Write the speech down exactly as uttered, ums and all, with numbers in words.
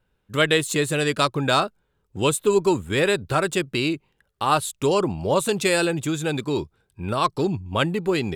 Advertise చేసినది కాకుండా వస్తువుకు వేరే ధర చెప్పి ఆ స్టోర్ మోసం చేయాలని చూసినందుకు నాకు మండిపోయింది.